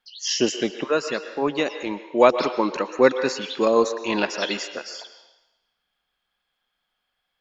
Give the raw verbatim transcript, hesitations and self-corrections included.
Su estructura se apoya en cuatro contrafuertes situados en las aristas.